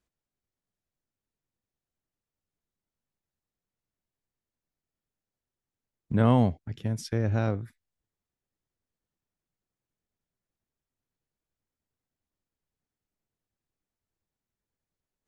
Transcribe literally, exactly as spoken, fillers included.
No, I can't say I have.